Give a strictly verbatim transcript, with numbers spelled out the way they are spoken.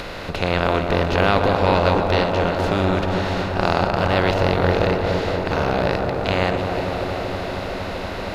came, I would binge on alcohol, I would binge on food, uh, on everything really. Uh, and